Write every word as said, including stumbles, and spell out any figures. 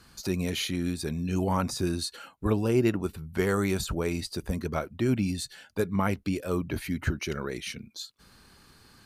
issues and nuances related with various ways to think about duties that might be owed to future generations.